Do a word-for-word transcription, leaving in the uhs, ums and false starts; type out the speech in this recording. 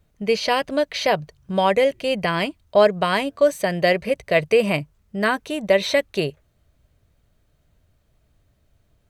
दिशात्मक शब्द मॉडल के दाएँ और बाएँ को संदर्भित करते हैं, ना कि दर्शक के।